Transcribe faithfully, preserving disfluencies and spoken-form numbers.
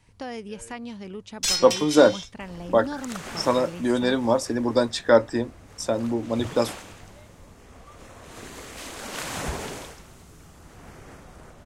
de diez años de lucha por Rapunzel, bak sana bir önerim var. Seni buradan çıkartayım. Sen bu manipülasyon